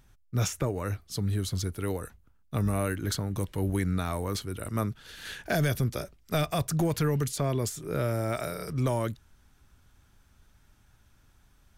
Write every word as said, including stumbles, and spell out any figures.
nästa år som Houston sitter i år. När de har liksom gått på win now och så vidare. Men jag vet inte. Att gå till Robert Salas äh, lag